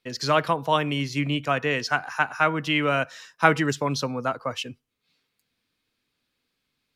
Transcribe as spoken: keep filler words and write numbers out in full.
because I can't find these unique ideas. How, how, how would you uh, how would you respond to someone with that question?